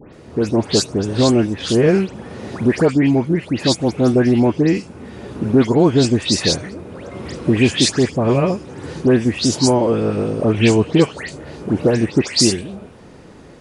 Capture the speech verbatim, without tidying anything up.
dans cette zone industrielle des cabines mobiles qui sont en train d'alimenter de gros investisseurs. Et je citerai par là l'investissement euh, algéro-turc, le textile.